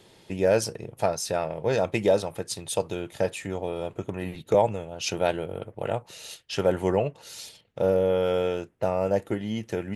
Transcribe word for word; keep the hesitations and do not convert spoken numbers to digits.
Pégase. Et- enfin, c'est un, ouais, un Pégase, en fait. C'est une sorte de créature euh, un peu comme les licornes, un cheval, euh, voilà, cheval volant. Euh, t'as un acolyte, lui.